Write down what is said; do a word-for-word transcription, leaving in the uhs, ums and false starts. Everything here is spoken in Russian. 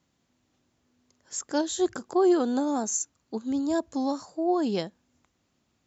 скажи какой у нас у меня плохое